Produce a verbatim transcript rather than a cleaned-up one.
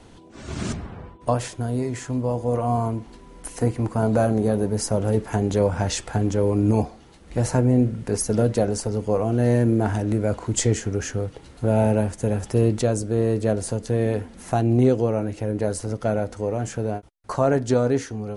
آشنایی ایشون با قرآن فکر میکنم برمیگرده به سالهای پنجاه و هشت پنجاه و نه که از همین به اصطلاح جلسات قرآن محلی و کوچه شروع شد و رفته رفته جذب جلسات فنی قرآن کریم، جلسات قرائت قرآن شدن. کار جاریش امور